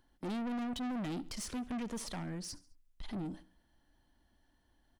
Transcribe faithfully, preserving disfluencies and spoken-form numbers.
Then he went out in the night to sleep under the stars, penniless.